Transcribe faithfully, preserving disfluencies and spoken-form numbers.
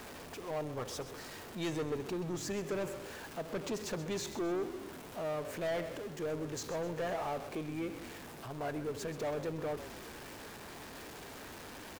On WhatsApp, ये ज़िम्मेदारी। क्योंकि दूसरी तरफ अब पच्चीस छब्बीस को फ्लैट जो है वो डिस्काउंट है आपके लिए। हमारी वेबसाइट जावा जम डॉट